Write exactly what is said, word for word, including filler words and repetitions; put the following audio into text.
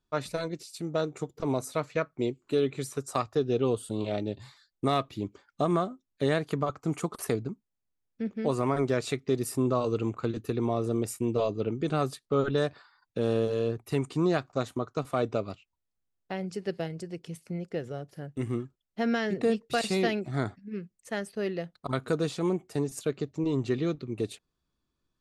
Başlangıç için ben çok da masraf yapmayayım. Gerekirse sahte deri olsun yani. Ne yapayım? Ama eğer ki baktım çok sevdim. Hı hı. O zaman gerçek derisini de alırım. Kaliteli malzemesini de alırım. Birazcık böyle e, temkinli yaklaşmakta fayda var. Bence de bence de kesinlikle zaten. Hı hı. Hemen Bir de ilk bir şey... baştan Heh. Hı, sen söyle. Arkadaşımın tenis raketini inceliyordum geçen.